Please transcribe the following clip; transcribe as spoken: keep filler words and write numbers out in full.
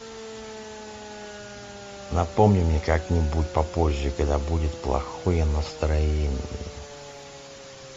Напомни мне как-нибудь попозже, когда будет плохое настроение.